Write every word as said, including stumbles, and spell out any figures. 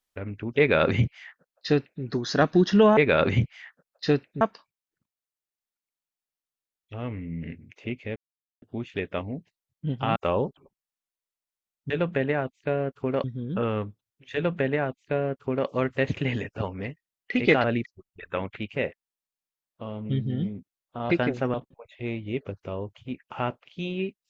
दम टूटेगा अभी। अच्छा, दूसरा पूछ लो आप। टूटेगा अभी। अच्छा, आप। हम ठीक है, पूछ लेता हूँ। हम्म। आप बताओ। चलो पहले आपका थोड़ा हम्म। अ, चलो पहले आपका थोड़ा और टेस्ट ले लेता हूँ मैं। ठीक है। एक आली पूछ लेता हूँ, ठीक है। हम्म। अम, ठीक आसान है। सा आप मुझे ये बताओ कि आपकी